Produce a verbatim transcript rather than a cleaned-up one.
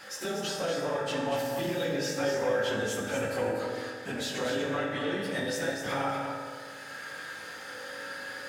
Still state of origin, my feeling is state of origin is the pinnacle in Australian rugby league, and is that part